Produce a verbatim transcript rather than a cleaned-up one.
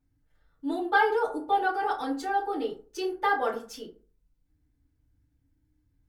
ମୁମ୍ବାଇର ଉପନଗର ଅଞ୍ଚଳକୁ ନେଇ ଚିନ୍ତା ବଢ଼ିଛି ।